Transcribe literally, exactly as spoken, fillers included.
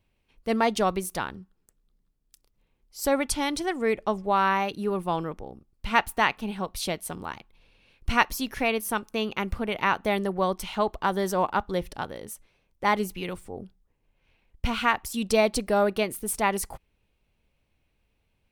then my job is done. So return to the root of why you were vulnerable. Perhaps that can help shed some light. Perhaps you created something and put it out there in the world to help others or uplift others. That is beautiful. Perhaps you dared to go against the status quo.